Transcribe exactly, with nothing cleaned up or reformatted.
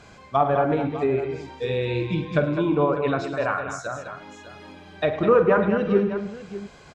va veramente eh, il cammino e la speranza. Ecco, noi abbiamo bisogno di